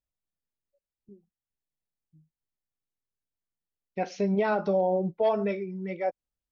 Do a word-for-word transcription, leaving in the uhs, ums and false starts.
Ti ha segnato un po' ne- in negativo.